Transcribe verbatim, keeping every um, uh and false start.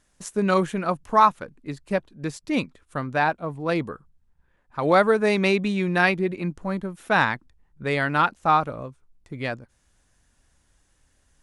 The notion of profit is kept distinct from that of labor. However they may be united in point of fact, they are not thought of together.